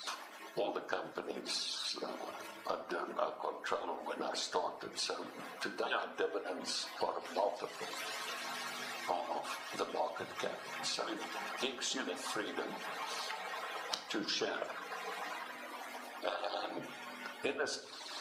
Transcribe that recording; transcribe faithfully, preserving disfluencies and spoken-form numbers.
all the companies uh, under uh, control when I started. So today our dividends are a multiple of the market cap. So it gives you the freedom to share. And in this